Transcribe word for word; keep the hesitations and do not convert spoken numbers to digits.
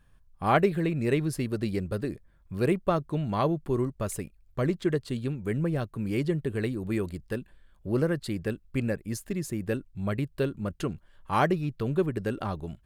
ஆடைகளை நிறைவு செய்வது என்பது விரைப்பாக்கும் மாவுப்பொருள் பசை பளிச்சிடச் செய்யும் வெண்மையாக்கும் ஏஜன்ட்டுகளை உபயோகித்தல் உலரச் செய்தல் பின்னர் இஸ்திரி செய்தல் மடித்தல் மற்றும் ஆடையை தொங்கவிடுதல் ஆகும்.